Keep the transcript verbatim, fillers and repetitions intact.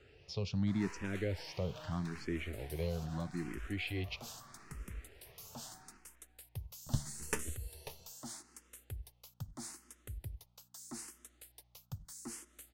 social media, tag us, start the conversation over there. We love you. We appreciate you.